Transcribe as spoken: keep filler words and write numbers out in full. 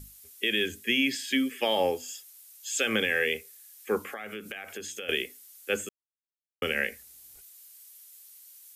It is the Sioux Falls Seminary for Private Baptist Study. That's the seminary.